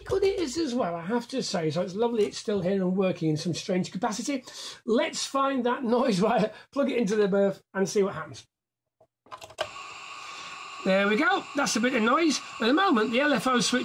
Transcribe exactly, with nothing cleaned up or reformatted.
good it is as well, I have to say. So it's lovely it's still here and working in some strange capacity. Let's find that noise wire, plug it into the berth and see what happens. There we go, that's a bit of noise. At the moment the L F O switch